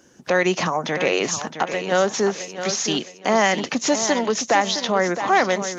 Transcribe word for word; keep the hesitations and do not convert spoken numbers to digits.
thirty calendar days of the notice of receipt, and consistent with statutory requirements,